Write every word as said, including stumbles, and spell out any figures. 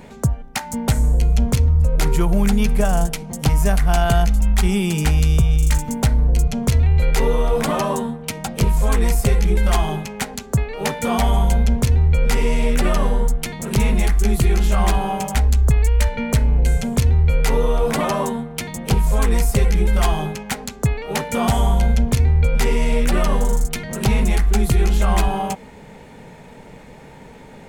وجهونيكا Zahaki. Oh oh, il faut laisser du temps au temps. Lélo, rien n'est plus urgent. Oh oh, il faut laisser du temps au temps. Lélo, rien n'est plus urgent.